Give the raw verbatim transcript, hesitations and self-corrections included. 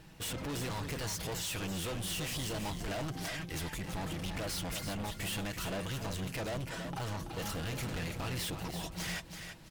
se poser en catastrophe sur une zone suffisamment plane. Les occupants du biplace ont finalement pu se mettre à l'abri dans une cabane avant d'être récupérés par les secours.